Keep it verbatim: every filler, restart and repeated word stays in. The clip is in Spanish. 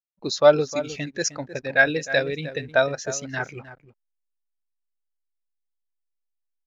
acusó a los dirigentes confederales de haber intentado asesinarlo.